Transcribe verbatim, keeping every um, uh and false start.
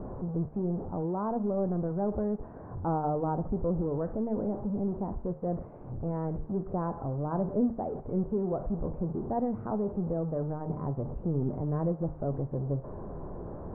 We've been seeing a lot of lower number ropers, uh, a lot of people who are working their way up the handicap system, and he's got a lot of insights into what people can do better, how they can build their run as a team, and that is the focus of this